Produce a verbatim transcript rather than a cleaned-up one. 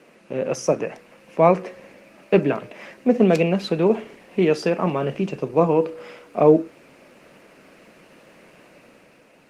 الصدع فالت بلان. مثل ما قلنا الصدوع هي يصير أما نتيجة الضغط أو